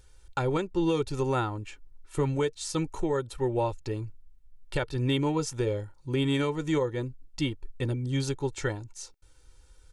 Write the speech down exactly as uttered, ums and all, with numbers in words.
I went below to the lounge, from which some chords were wafting. Captain Nemo was there, leaning over the organ, deep in a musical trance.